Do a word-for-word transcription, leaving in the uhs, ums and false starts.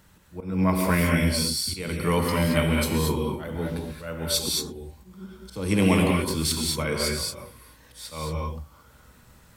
one of my friends, he had a girlfriend that went to a rival, rival school. So he didn't want to go to the school by himself. So